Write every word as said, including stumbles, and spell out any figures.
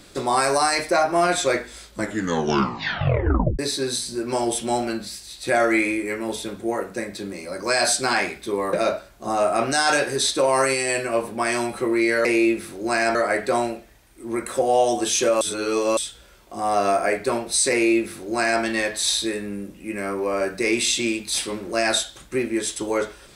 to my life that much. Like, like you know, like, this is the most momentary and most important thing to me. Like last night, or uh, uh, I'm not a historian of my own career. Dave Lambert, I don't recall the shows. Uh, I don't save laminates and, you know, uh, day sheets from last previous tours.